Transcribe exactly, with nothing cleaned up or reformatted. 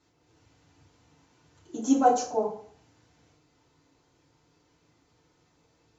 иди в очко